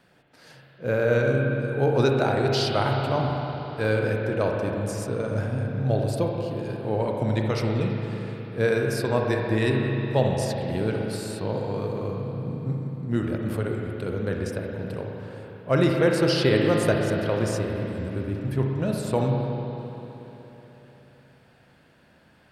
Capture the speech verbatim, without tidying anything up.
Eh, og, og dette er jo et svært land eh, etter datidens eh, målestokk og kommunikasjoner, eh, sånn at det, det vanskeliggjør også muligheten for å utøve en veldig sterk kontroll. Allikevel så skjer det jo en sterk sentralisering under Ludvig den fjortende, som